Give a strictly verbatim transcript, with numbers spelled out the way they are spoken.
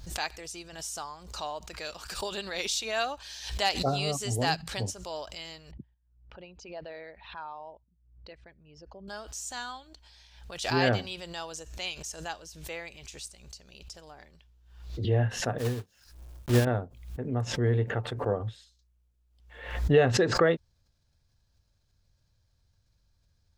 In fact, there's even a song called The Golden Ratio that uses uh, that principle in putting together how different musical notes sound, which yeah. I didn't even know was a thing. So that was very interesting to me to learn. Yes, that is. Yeah, it must really cut across. Yes, it's great